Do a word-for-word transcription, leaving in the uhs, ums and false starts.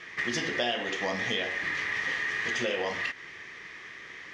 We did the Bearwood one here, the clear one.